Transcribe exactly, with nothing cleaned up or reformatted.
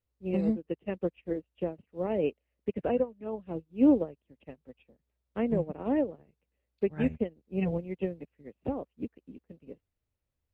you know, mm-hmm. that the temperature is just right, because I don't know how you like your temperature. I know mm-hmm. what I like, but right. you can, you know, when you're doing it for yourself, you can, you can be a